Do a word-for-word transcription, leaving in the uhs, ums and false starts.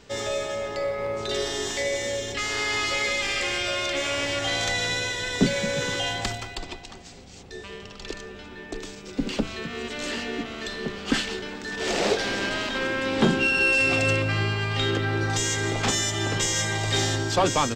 Soltanto.